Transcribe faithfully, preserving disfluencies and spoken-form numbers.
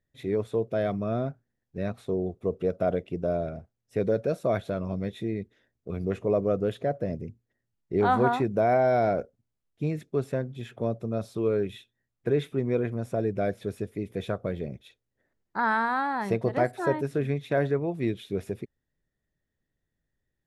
Eu sou o Tayaman, né? Sou o proprietário aqui da. Você deu até sorte, tá? Normalmente os meus colaboradores que atendem. Eu vou te Aham. dar quinze por cento de desconto nas suas três primeiras mensalidades se você fe- fechar com a gente. Ah, Sem contar que precisa ter seus interessante. vinte reais devolvidos, se você ficar.